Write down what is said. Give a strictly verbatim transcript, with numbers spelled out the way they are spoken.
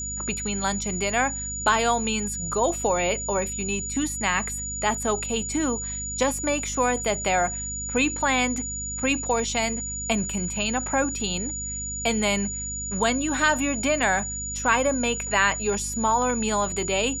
between lunch and dinner, by all means go for it. Or if you need two snacks, that's okay too. Just make sure that they're pre-planned, pre-portioned, and contain a protein. And then when you have your dinner, try to make that your smaller meal of the day